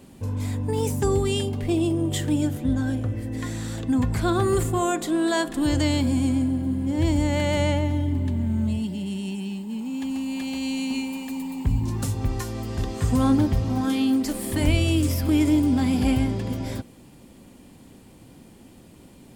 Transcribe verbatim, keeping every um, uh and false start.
'Neath the weeping tree of life, no comfort left within me. From a point of faith within my head,